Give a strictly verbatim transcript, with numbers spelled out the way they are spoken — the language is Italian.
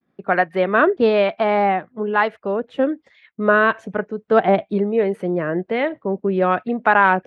Nicola Zema, che è un life coach, ma soprattutto è il mio insegnante con cui ho imparato